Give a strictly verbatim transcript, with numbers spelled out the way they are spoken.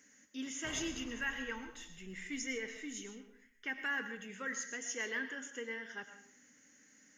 Il s'agit d'une variante d'une fusée à fusion capable du vol spatial interstellaire rapide.